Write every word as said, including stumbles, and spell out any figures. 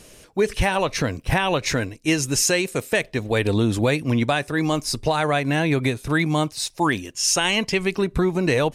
with Calitrin. Calitrin is the safe, effective way to lose weight. When you buy three months supply right now, you'll get three months free. It's scientifically proven to help